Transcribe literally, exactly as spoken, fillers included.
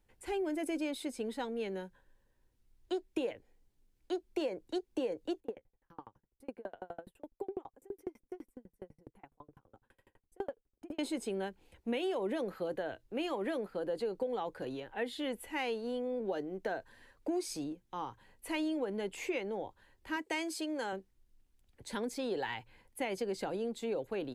蔡英文在这件事情上面呢，一点一点一点一点啊，这个呃说功劳，这这这这这是太荒唐了。这个这件事情呢，没有任何的没有任何的这个功劳可言，而是蔡英文的姑息啊，蔡英文的怯懦，他担心呢，长期以来在这个小英之友会里